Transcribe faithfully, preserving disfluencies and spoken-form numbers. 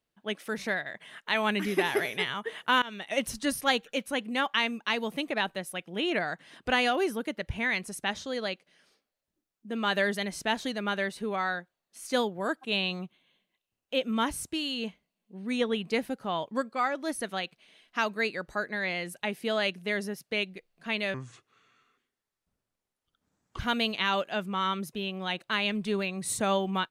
Like, for sure. I want to do that right now. Um, it's just like, it's like, no, I'm, I will think about this like later, but I always look at the parents, especially like the mothers and especially the mothers who are still working. It must be really difficult, regardless of like how great your partner is. I feel like there's this big kind of coming out of moms being like, I am doing so much.